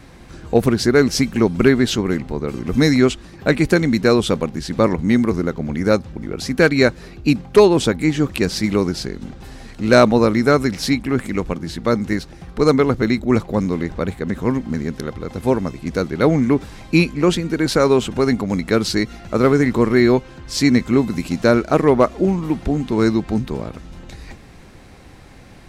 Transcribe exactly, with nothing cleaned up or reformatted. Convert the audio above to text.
Ofrecerá el ciclo breve sobre el poder de los medios, al que están invitados a participar los miembros de la comunidad universitaria y todos aquellos que así lo deseen. La modalidad del ciclo es que los participantes puedan ver las películas cuando les parezca mejor mediante la plataforma digital de la UNLU, y los interesados pueden comunicarse a través del correo cineclubdigital arroba unlu punto edu punto ar.